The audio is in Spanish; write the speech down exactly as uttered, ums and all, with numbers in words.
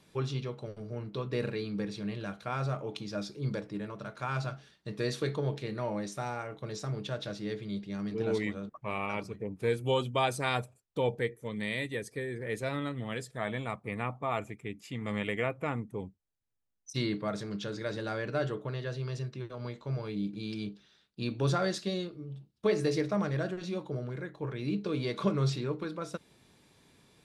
bolsillo conjunto de reinversión en la casa o quizás invertir en otra casa. Entonces fue como que no, esta, con esta muchacha sí definitivamente las Uy, cosas van a estar parce, buenas. entonces vos vas a tope con ella. Es que esas son las mujeres que valen la pena, parce. Qué chimba, me alegra tanto. Sí, parce, muchas gracias. La verdad, yo con ella sí me he sentido muy cómodo y, y, y vos sabes que, pues de cierta manera yo he sido como muy recorridito y he conocido pues bastante